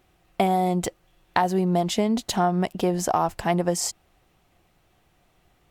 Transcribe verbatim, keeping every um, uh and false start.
And as we mentioned, Tom gives off kind of a